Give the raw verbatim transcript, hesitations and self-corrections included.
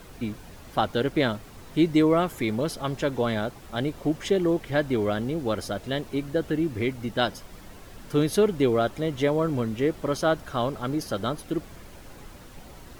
फातर्प्यां, हीं देवळां फेमस आमच्या गोंयांत आनी खुबशे लोक ह्या देवळांनी वर्सांतल्यान एकदां तरी भेट दिताच. थंयसर देवळांतलें जेवण म्हणजे प्रसाद खावन आमी सदांच तृप्त